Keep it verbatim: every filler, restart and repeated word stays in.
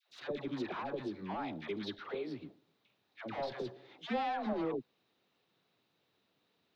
said he was out of his mind. He was crazy. And Paul says, yeah, I'm a little